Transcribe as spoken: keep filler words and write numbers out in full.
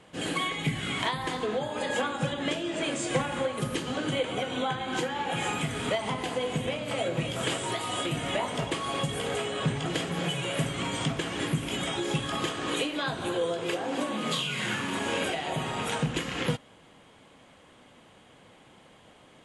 And Walter John's an amazing, sparkling, fluted hemline dress that has a very sexy back. Emmanuel and the other. Yeah.